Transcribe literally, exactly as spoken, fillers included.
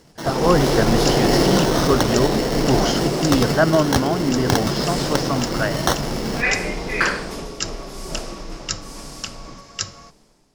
La parole est à Monsieur Philippe Folliot, pour soutenir l'amendement numéro cent soixante-treize.